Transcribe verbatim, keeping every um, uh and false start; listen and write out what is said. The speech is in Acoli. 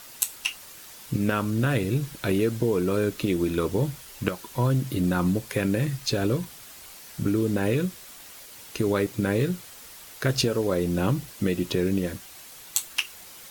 Nam Nile aye bor loyo ki wi lobo dok ony I nam mukene calo Blue Nile ki White Nile ka cito wa I nam Mediterranean.